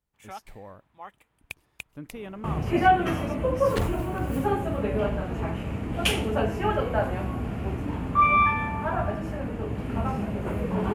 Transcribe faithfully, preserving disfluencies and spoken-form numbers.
Truck. Mark. Den tionde mars.